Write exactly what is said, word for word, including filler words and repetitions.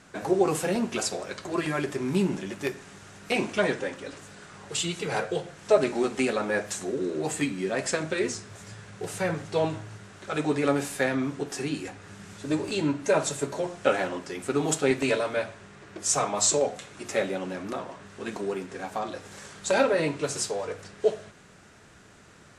Går det att förenkla svaret? Går det att göra lite mindre, lite enklare helt enkelt? Och kikar vi här, åtta, det går att dela med två och fyra exempelvis. Och femton, ja, det går att dela med fem och tre. Så det går inte alltså förkorta det här någonting, för då måste jag dela med samma sak i täljan och nämna. Va? Och det går inte i det här fallet. Så här är det enklaste svaret.